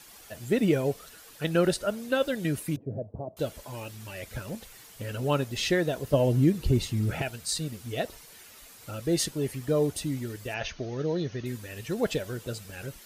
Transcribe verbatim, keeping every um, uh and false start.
that video, I noticed another new feature had popped up on my account, and I wanted to share that with all of you in case you haven't seen it yet. Uh, basically, if you go to your dashboard or your video manager, whichever, it doesn't matter,